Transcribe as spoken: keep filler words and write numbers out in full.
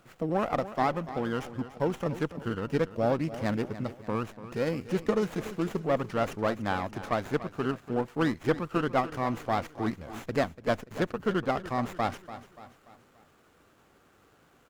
Four out of five employers who post on ZipRecruiter get a quality candidate within the first day. Just go to this exclusive web address right now to try ZipRecruiter for free. ZipRecruiter.com slash greatness. Again, that's ZipRecruiter.com slash